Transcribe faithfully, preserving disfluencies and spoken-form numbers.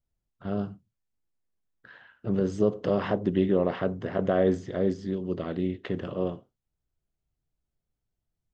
اه بالظبط، اه حد بيجري ورا حد، حد عايز عايز يقبض عليه كده، اه.